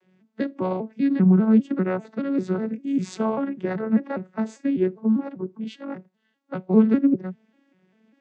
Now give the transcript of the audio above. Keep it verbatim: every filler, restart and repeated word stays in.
باقی نمونه‌هایی که به رفتار وزارت ایثارگرانه در فصل یکم مربوط می‌شود و قول داده بودم